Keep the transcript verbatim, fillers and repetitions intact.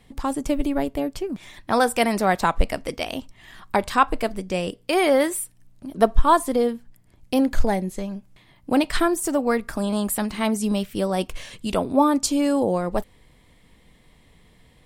Positivity right there too. Now let's get into our topic of the day. Our topic of the day is the positive in cleansing. When it comes to the word cleaning, sometimes you may feel like you don't want to, or what